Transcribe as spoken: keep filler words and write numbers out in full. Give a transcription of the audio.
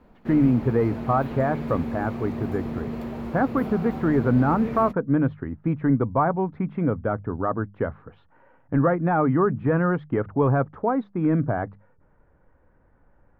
Streaming today's podcast from Pathway to Victory. Pathway to Victory is a nonprofit ministry featuring the Bible teaching of Doctor Robert Jeffress. And right now, your generous gift will have twice the impact